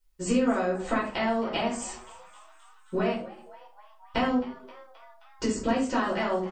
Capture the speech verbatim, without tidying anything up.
zero frac L S where L display style L